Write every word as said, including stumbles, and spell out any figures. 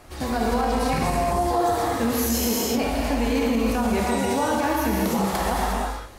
잠깐 놓아주시고 눈 치시네. 근데 이 동작 예쁘게 우아하게 할 수 있는 거 같아요?